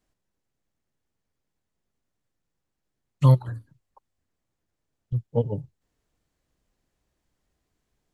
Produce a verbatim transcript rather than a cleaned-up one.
あ、なるほど。